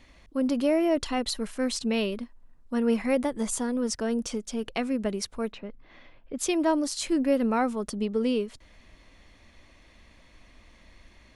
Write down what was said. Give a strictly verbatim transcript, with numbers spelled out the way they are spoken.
When daguerreotypes were first made, when we heard that the sun was going to take everybody's portrait, it seemed almost too great a marvel to be believed.